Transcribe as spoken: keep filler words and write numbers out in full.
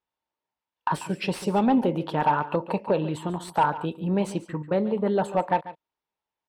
Ha successivamente dichiarato che quelli sono stati "i mesi più belli della sua carriera".